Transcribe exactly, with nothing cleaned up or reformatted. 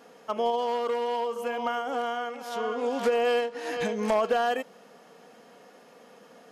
اما روز من شوبه مادری